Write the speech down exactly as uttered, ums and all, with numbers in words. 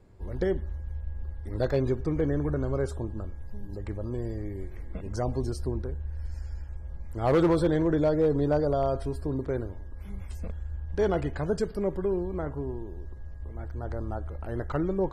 అంటే ఇందాక ఆయన చెప్తుంటే నేను కూడా నెమరేసుకుంటున్నాను. లైక్ ఇవన్నీ ఎగ్జాంపుల్స్ ఇస్తూ ఉంటే ఆ రోజు బహుశా నేను కూడా ఇలాగే మీలాగే అలా చూస్తూ ఉండిపోయాను. అంటే నాకు ఈ కథ చెప్తున్నప్పుడు నాకు నాకు నాకు నాకు ఆయన కళ్ళల్లో